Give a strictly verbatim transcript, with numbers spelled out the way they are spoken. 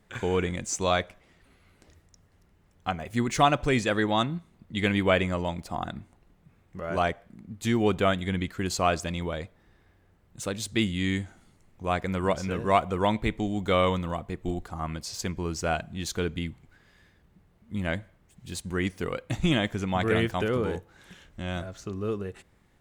recording. It's like, I mean, if you were trying to please everyone, you're going to be waiting a long time. Right. Like, do or don't, you're going to be criticized anyway. It's like, just be you. Like, and the right, and the right, the wrong people will go, and the right people will come. It's as simple as that. You just got to be, you know, just breathe through it. You know, because it might breathe get uncomfortable. Yeah, absolutely.